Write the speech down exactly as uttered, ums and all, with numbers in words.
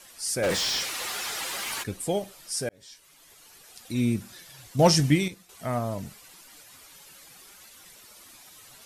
сееш. Какво сееш? И може би а,